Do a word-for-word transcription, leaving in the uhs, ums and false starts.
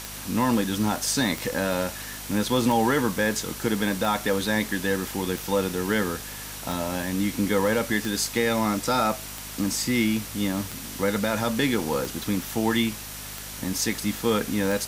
normally does not sink. Uh, and this was an old riverbed, so it could have been a dock that was anchored there before they flooded the river. Uh, and you can go right up here to the scale on top and see, you know, right about how big it was, between forty and sixty foot. You know, that's